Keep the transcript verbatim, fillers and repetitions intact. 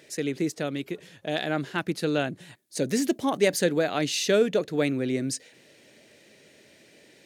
Silly, please tell me, uh, and I'm happy to learn. So this is the part of the episode where I show Doctor Wayne Williams